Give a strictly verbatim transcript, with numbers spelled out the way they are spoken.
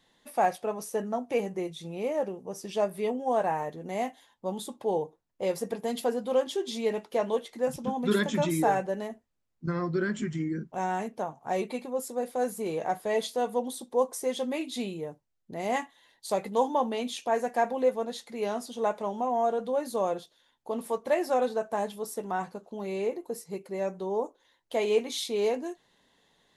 Faz para você não perder dinheiro, você já vê um horário, né? Vamos supor, é, você pretende fazer durante o dia, né? Porque à noite a criança normalmente fica Durante o dia. cansada, né? Não, durante o dia. Ah, então. Aí o que que você vai fazer? A festa, vamos supor que seja meio-dia, né? Só que normalmente os pais acabam levando as crianças lá para uma hora, duas horas. Quando for três horas da tarde, você marca com ele, com esse recreador, que aí ele chega.